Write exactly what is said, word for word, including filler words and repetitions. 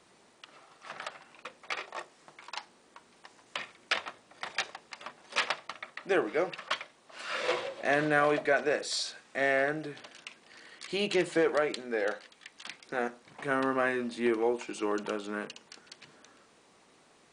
There we go. And now we've got this. And he can fit right in there. That kind of reminds you of Ultrazord, doesn't it?